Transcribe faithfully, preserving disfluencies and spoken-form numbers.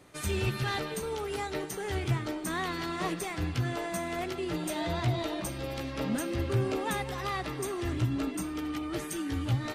Sifatmu yang peramah dan pendiam membuat aku rindu siang.